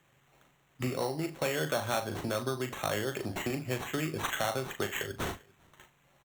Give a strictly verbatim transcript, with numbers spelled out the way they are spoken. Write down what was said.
The only player to have his number retired in team history is Travis Richards.